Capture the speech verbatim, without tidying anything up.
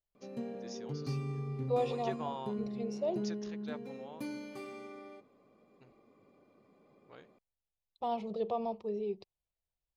des séances aussi. Ouais, ok, ben, c'est très clair pour moi. Ouais. Enfin, je voudrais pas m'imposer et tout.